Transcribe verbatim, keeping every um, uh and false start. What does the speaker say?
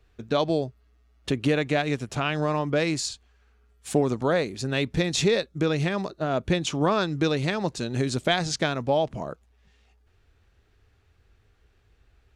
The double to get a guy, get the tying run on base for the Braves. And they pinch hit Billy Hamilton, uh, pinch run Billy Hamilton, who's the fastest guy in the ballpark.